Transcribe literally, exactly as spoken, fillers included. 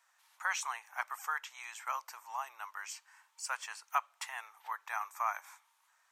Personally, I prefer to use relative line numbers such as up ten or down five.